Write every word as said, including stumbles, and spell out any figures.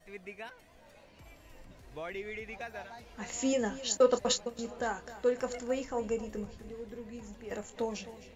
Афина, что-то пошло не так. Только в твоих алгоритмах или у других сберов тоже.